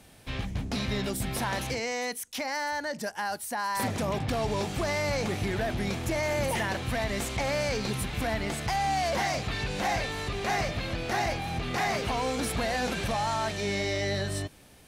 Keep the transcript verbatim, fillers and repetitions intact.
Even though sometimes it's Canada outside, so don't go away, we're here every day. It's not Apprentice A, it's Apprentice A. Hey, hey, hey, hey, hey. Home is where the blog is.